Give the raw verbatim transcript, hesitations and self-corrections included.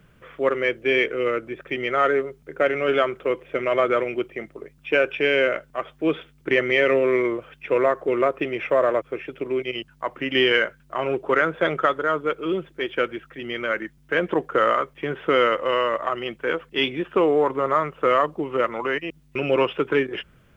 forme de uh, discriminare pe care noi le-am tot semnalat de-a lungul timpului. Ceea ce a spus premierul Ciolacu la Timișoara la sfârșitul lunii aprilie anul curent se încadrează în specia discriminării, pentru că, țin să uh, amintesc, există o ordonanță a Guvernului, numărul o sută treizeci